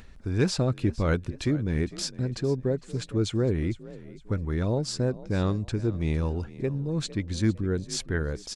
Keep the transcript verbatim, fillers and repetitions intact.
This occupied the two mates until breakfast was ready, when we all sat down to the meal in most exuberant spirits.